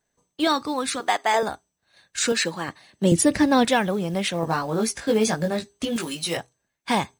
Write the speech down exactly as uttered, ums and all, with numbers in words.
又要跟我说拜拜了。说实话，每次看到这样留言的时候吧，我都特别想跟他叮嘱一句，嘿，